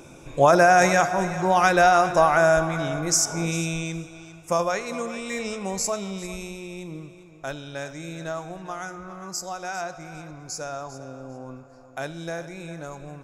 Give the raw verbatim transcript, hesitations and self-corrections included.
ولا يحض على طعام المسكين فويل للمصلين الذين هم عن صلاتهم ساهون الذين هم